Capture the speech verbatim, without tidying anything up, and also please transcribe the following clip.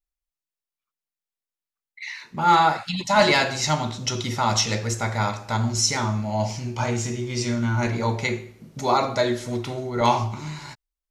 Ma in Italia, diciamo, giochi facile questa carta, non siamo un paese di visionari o che guarda il futuro.